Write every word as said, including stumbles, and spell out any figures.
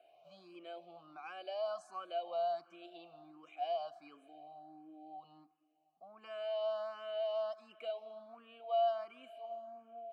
هم على صلواتهم يحافظون أولئك هم الوارثون